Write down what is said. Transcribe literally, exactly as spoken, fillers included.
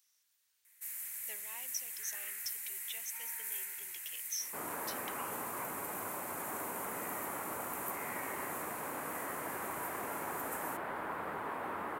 The rides are designed to do just as the name indicates, to dwell.